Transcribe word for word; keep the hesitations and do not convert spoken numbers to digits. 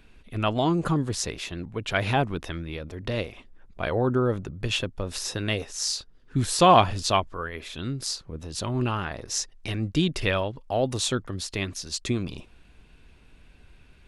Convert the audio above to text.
In a long conversation which I had with him the other day, by order of the Bishop of Senés, who saw his operations with his own eyes, and detailed all the circumstances to me.